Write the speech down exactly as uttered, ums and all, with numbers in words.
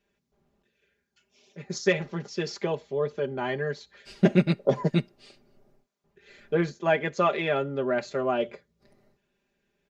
San Francisco fourth and Niners. There's like it's all you know, and the rest are like